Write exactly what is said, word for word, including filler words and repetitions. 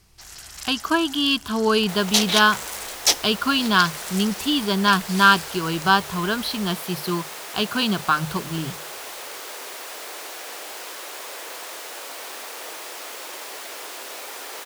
ꯑꯩꯈꯣꯏꯒꯤ ꯊꯧꯑꯣꯏꯗꯕꯤꯗ ꯑꯩꯈꯣꯏꯅ ꯅꯤꯡꯊꯤꯖꯅ ꯅꯥꯠꯀꯤ ꯑꯣꯏꯕ ꯊꯧꯔꯝꯁꯤꯡ ꯑꯁꯤꯁꯨ ꯑꯩꯈꯣꯏꯅ ꯄꯥꯡꯊꯣꯛꯂꯤ꯫